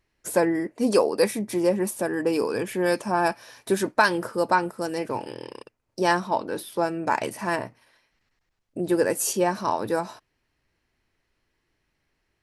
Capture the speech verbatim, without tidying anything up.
丝儿，它有的是直接是丝儿的，有的是它就是半颗半颗那种腌好的酸白菜，你就给它切好就好。